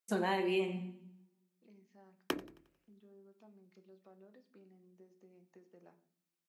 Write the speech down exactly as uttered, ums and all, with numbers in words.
zona de bien. Exacto. Yo digo también que los valores vienen desde, desde la